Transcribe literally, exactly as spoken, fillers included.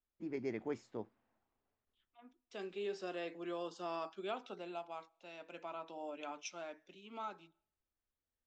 di vedere questo. Infatti anche io sarei curiosa più che altro della parte preparatoria, cioè prima di